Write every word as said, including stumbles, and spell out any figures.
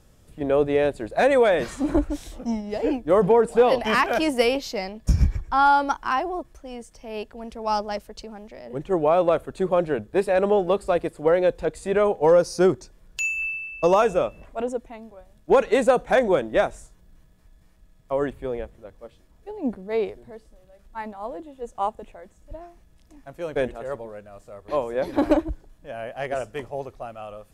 if you know the answers. Anyways, you're bored still. An accusation. Um, I will please take winter wildlife for two hundred. Winter wildlife for two hundred. This animal looks like it's wearing a tuxedo or a suit. Eliza. What is a penguin? What is a penguin? Yes. How are you feeling after that question? Feeling great, personally. Like, my knowledge is just off the charts today. Yeah. I'm feeling pretty terrible right now, Sarver. Oh, yeah? Yeah, I, I got a big hole to climb out of.